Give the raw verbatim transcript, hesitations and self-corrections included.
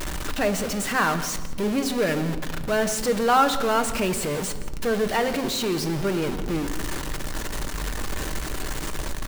place at his house, in his room, where stood large glass cases filled with elegant shoes and brilliant boots.